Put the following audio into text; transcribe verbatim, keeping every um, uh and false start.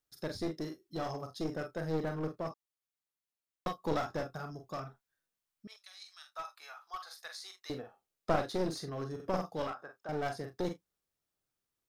Manchester City jauhovat siitä, että heidän oli pakko lähteä tähän mukaan. Minkä ihmeen takia Manchester City tai Chelsea olisi pakko lähteä tällaiseen